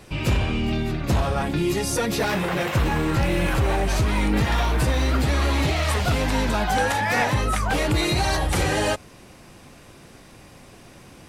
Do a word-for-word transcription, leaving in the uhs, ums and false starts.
All I need is sunshine and a cool, refreshing mountain dew. So give me my good dance, give me a